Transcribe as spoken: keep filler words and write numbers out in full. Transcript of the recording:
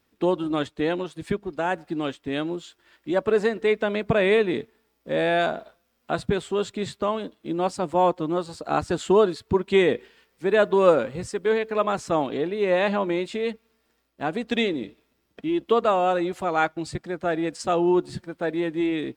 todos nós temos, dificuldade que nós temos, e apresentei também para ele é, as pessoas que estão em nossa volta, os nossos assessores, porque vereador recebeu reclamação, ele é realmente a vitrine, e toda hora ir falar com Secretaria de Saúde, Secretaria de,